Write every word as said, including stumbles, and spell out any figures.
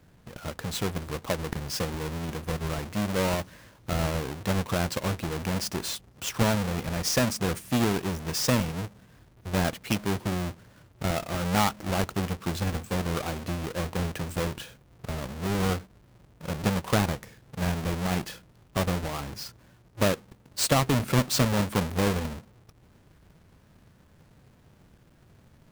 uh, conservative Republicans say, well, we need a voter I D law. Uh, Democrats argue against it strongly, and I sense their fear is the same, that people who uh, are not likely to present a voter I D are going to vote uh, more uh, Democratic than they might otherwise. But stopping from someone from voting